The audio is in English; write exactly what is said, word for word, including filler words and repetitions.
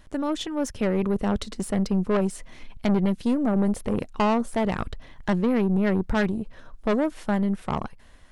The motion was carried without a dissenting voice, and in a few moments they all set out, a very merry party, full of fun and frolic.